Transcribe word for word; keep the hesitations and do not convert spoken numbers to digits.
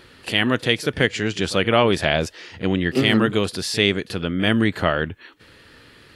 camera takes the pictures just like it always has, and when your camera mm-hmm. goes to save it to the memory card,